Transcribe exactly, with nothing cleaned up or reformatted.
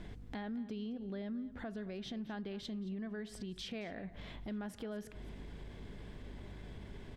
M D Limb Preservation Foundation University Chair in Musculoskeletal